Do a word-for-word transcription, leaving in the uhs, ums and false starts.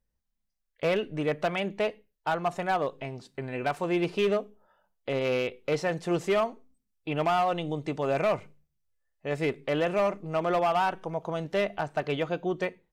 él directamente ha almacenado en, en el grafo dirigido eh, esa instrucción y no me ha dado ningún tipo de error. Es decir, el error no me lo va a dar, como os comenté, hasta que yo ejecute